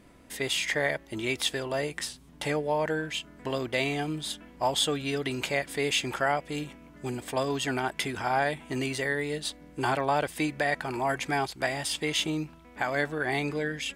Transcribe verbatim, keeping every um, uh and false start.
fish trap in Yatesville Lakes, tailwaters, below dams, also yielding catfish and crappie when the flows are not too high in these areas. Not a lot of feedback on largemouth bass fishing. However, anglers